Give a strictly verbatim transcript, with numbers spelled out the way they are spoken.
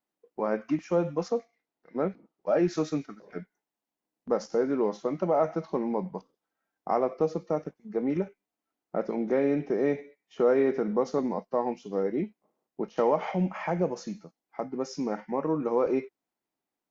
وهتجيب شوية بصل. تمام، وأي صوص أنت بتحبه. بس هي دي الوصفة. أنت بقى هتدخل المطبخ على الطاسة بتاعتك الجميلة، هتقوم جاي أنت إيه شوية البصل مقطعهم صغيرين، وتشوحهم حاجة بسيطة لحد بس ما يحمروا، اللي هو إيه